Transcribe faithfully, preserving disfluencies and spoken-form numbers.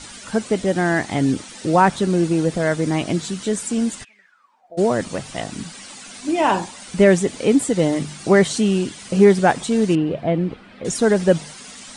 cook the dinner and watch a movie with her every night, and she just seems bored with him. Yeah. There's an incident where she hears about Judy, and sort of the